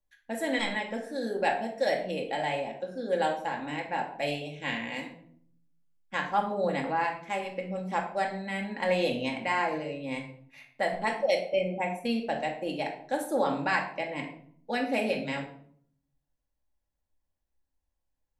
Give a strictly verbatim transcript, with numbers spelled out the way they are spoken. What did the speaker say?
เพราะฉะนั้นนะก็คือแบบถ้าเกิดเหตุอะไรอ่ะก็คือเราสามารถแบบไปหาหาข้อมูลนะว่าใครเป็นคนขับวันนั้นอะไรอย่างเงี้ยได้เลยไงแต่ถ้าเกิดเป็นแท็กซี่ปกติอ่ะก็สวมบัตรกันอ่ะอ้วนเคยเห็นไหม